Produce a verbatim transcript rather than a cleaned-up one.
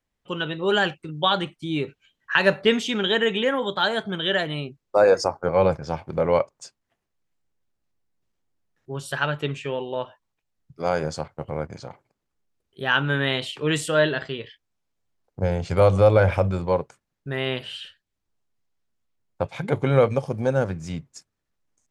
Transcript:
كنا بنقولها لبعض كتير. حاجه بتمشي من غير رجلين وبتعيط من غير عينين. لا يا صاحبي غلط يا صاحبي، ده الوقت. والسحابه تمشي والله. لا يا صاحبي غلط يا صاحبي. يا عم ماشي، قول السؤال الاخير. ماشي، ده ده اللي هيحدد برضه. ماشي. طب حاجة كل ما بناخد منها بتزيد.